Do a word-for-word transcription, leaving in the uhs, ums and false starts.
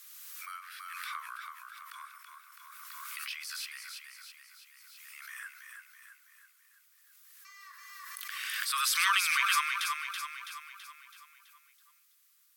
move in power. In Jesus' name, amen. So this morning we come